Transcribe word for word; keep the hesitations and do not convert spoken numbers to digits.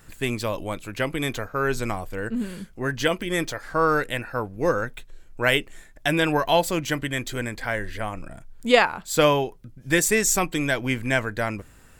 things all at once. We're jumping into her as an author. Mm-hmm. We're jumping into her and her work, right? And then we're also jumping into an entire genre. Yeah. So this is something that we've never done before.